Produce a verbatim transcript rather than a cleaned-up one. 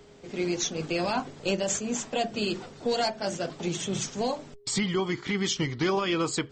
krivičnih dela je da se isprati koraka za prisustvo. Cilj ovih krivičnih dela je da se